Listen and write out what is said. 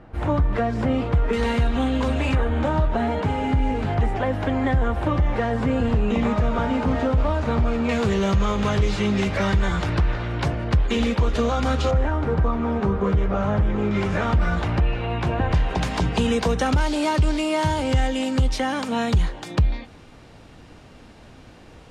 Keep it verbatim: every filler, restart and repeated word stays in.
Fugazi, bila ya Mungu ndio nobody. This life ina fugazi. Nilitamani kutongoza mwenyewe la mama lishindikana. Nilipotoa macho yangu kwa Mungu kwenye bahari nilizama. Nilipotamani ya dunia yalinichanganya.